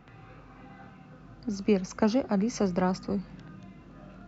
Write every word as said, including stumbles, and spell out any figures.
сбер скажи алиса здравствуй